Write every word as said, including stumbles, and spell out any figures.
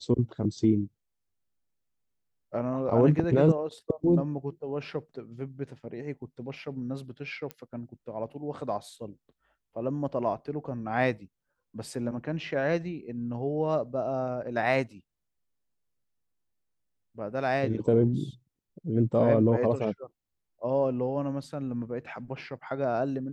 سولت خمسين. انا انا حاولت كده كده اصلا ازود. لما كنت بشرب ت- فيب تفريحي كنت بشرب من الناس بتشرب، فكان كنت على طول واخد على السلط. فلما طلعت له كان عادي، بس اللي ما كانش عادي ان هو بقى العادي، بقى ده العادي اللي طب خلاص. اللي انت اه فاهم، اللي هو بقيت خلاص. اشرب. اه اللي هو انا مثلا لما بقيت حابب اشرب حاجه اقل